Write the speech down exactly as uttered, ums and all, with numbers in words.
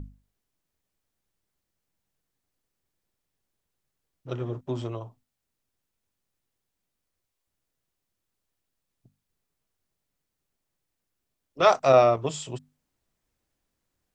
ده ليفركوزن اه. لا آه بص بص